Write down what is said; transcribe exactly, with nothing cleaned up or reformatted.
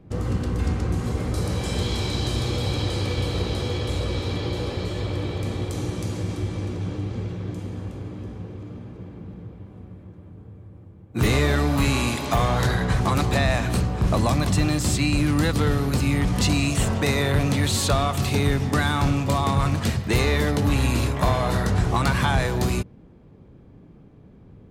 There we are on a path along the Tennessee River with your teeth bare and your soft hair brown blonde. There we are on a highway.